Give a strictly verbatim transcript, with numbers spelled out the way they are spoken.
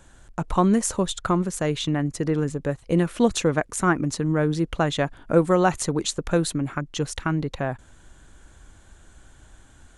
Upon this hushed conversation entered Elizabeth, in a flutter of excitement and rosy pleasure over a letter which the postman had just handed her.